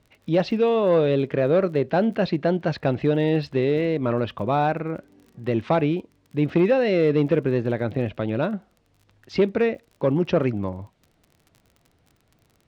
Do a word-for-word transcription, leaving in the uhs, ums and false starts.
Y ha sido el creador de tantas y tantas canciones de Manolo Escobar, del Fari, de infinidad de, de intérpretes de la canción española, siempre con mucho ritmo.